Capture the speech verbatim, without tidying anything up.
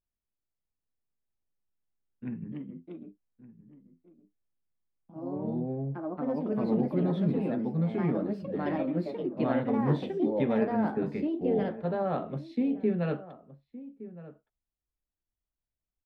うんうんうんうんうんうん。おー、なんか僕の趣味なんか僕の趣味ですね。僕の趣味はですね、まあ、なんか無趣味って言われるんですけど、無趣味って言われるんですけど、結構、ただ、まあ、強いて言うなら、